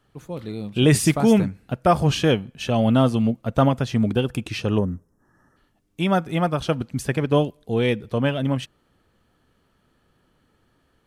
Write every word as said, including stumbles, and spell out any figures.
לסיכום, אתה חושב שהעונה הזו, אתה אמרת שהיא מוגדרת ככישלון. אם אתה עכשיו מסתכל בתור אוהד, אתה אומר, אני ממשיך...